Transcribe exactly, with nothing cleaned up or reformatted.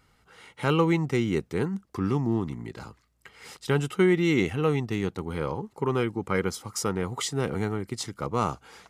헬로윈 데이에 뜬 블루문입니다. 지난주 토요일이 헬로윈 데이였다고 해요. 코로나십구 바이러스 확산에 혹시나 영향을 끼칠까봐